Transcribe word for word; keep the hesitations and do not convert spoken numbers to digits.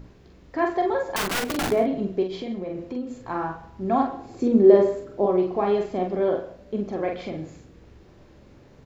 customers are getting very impatient when things are not seamless or require several interactions